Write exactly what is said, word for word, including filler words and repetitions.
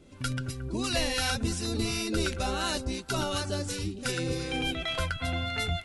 Kulea vizuri ni bahati kwa wazazi.